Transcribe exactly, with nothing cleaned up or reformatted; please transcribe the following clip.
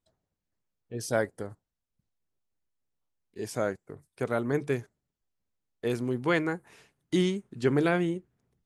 Exacto, exacto. Que realmente es muy buena. Y yo me la vi.